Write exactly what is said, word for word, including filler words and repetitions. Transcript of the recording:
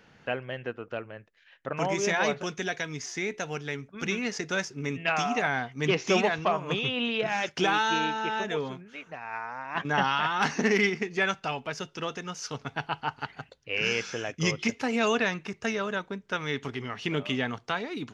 Totalmente, totalmente. Pero Porque no, dice, viejo, ay, eso, ponte la camiseta por la mm, empresa y todo eso. no, Mentira, que somos mentira, no. familia, que, que, que somos Claro. un... Nah. Nah, ya no estamos, para esos trotes no son. Esa es la ¿Y en qué cosa. estáis ahora? ¿En qué estáis ahora? Cuéntame, porque me imagino que No. ya no estáis ahí.